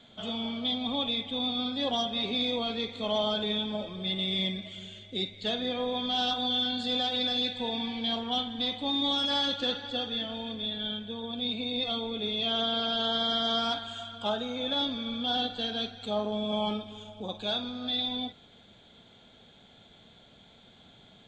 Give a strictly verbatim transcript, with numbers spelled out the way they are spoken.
منه لتنذر به وذكرى للمؤمنين اتبعوا ما أنزل إليكم من ربكم ولا تتبعوا من دونه أولياء قليلا ما تذكرون وكم من